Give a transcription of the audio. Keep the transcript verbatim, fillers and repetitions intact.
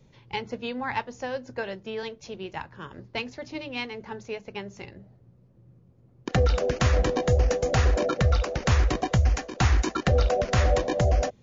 And to view more episodes, go to d link t v dot com. Thanks for tuning in, and come see us again soon.